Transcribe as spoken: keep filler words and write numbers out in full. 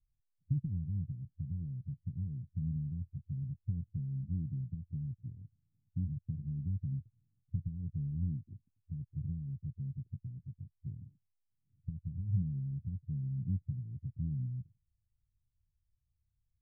Pitäen valtavasta valoisesta aulassa minua vastassa olivat Toy-Storyn Woody ja Buzz Lightyear, ihmeperheen jäsenet sekä autojen liikit, kaikki reaalikokoisiksi paisutettuina. Vaikka hahmoilla oli kasvoillaan ystävälliset ilmeet,